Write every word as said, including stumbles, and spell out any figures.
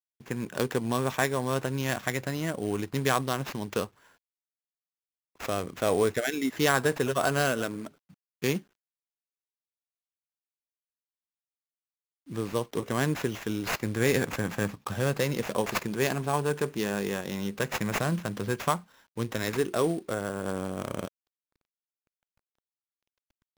ممكن اركب مرة حاجة ومرة تانية حاجة تانية والاتنين بيعدوا على نفس المنطقة. ف... ف... وكمان لي في عادات اللي هو انا لما ايه بالظبط. وكمان في ال... في الاسكندرية في... في... في القاهرة تاني في... او في اسكندرية انا متعود اركب يا... يا يعني تاكسي مثلا، فانت تدفع وانت نازل، او آه